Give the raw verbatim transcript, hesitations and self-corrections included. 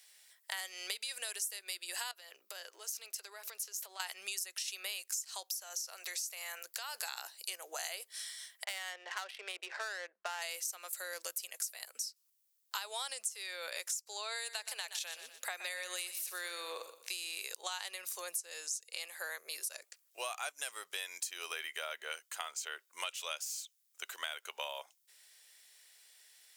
And maybe you've noticed it, maybe you haven't, but listening to the references to Latin music she makes helps us understand Gaga, in a way, and how she may be heard by some of her Latinx fans. I wanted to explore that connection, primarily through the Latin influences in her music. Well, I've never been to a Lady Gaga concert, much less the Chromatica Ball.